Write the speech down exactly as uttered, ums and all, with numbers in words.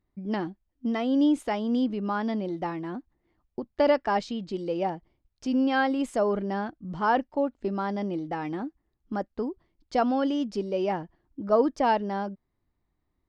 ನ ನೈನಿ-ಸೈನಿ ವಿಮಾನ ನಿಲ್ದಾಣ, ಉತ್ತರಕಾಶಿ ಜಿಲ್ಲೆಯ ಚಿನ್ಯಾಲಿಸೌರ್‌ನ ಭಾರ್ಕೋಟ್ ವಿಮಾನ ನಿಲ್ದಾಣ ಮತ್ತು ಚಮೋಲಿ ಜಿಲ್ಲೆಯ ಗೌಚಾರ್‌ನ